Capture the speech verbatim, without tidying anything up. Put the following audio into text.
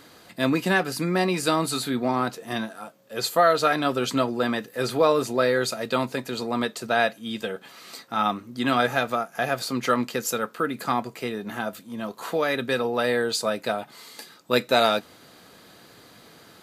And we can have as many zones as we want, and uh, as far as I know, there's no limit. As well as layers, I don't think there's a limit to that either. Um, you know, I have uh, I have some drum kits that are pretty complicated and have, you know, quite a bit of layers, like uh, like that. Uh,